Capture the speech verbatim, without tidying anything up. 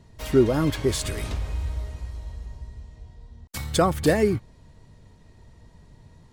throughout history. Tough day?